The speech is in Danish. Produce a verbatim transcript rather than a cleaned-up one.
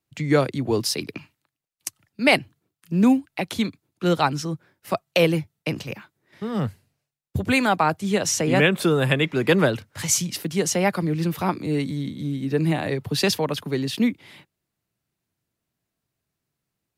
dyrere i World Sailing. Men nu er Kim blevet renset for alle anklager. Hmm. Problemet er bare, at de her sager... I mellemtiden er han ikke blevet genvalgt. Præcis, for de her sager kom jo ligesom frem i, i, i den her øh, proces, hvor der skulle vælges ny.